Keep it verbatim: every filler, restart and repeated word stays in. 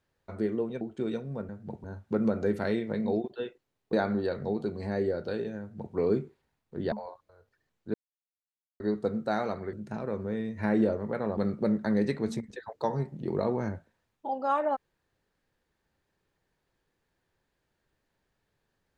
làm việc luôn chứ ngủ trưa giống mình không? Một à, bên mình thì phải phải ngủ tới, bây giờ bây giờ ngủ từ mười hai giờ tới ờ, một rưỡi, bây giờ kiểu tỉnh táo, làm việc tỉnh táo rồi mới hai giờ mới bắt đầu là mình mình ăn nghĩ chắc mình sẽ sẽ không có cái vụ đó quá à. Không có đâu.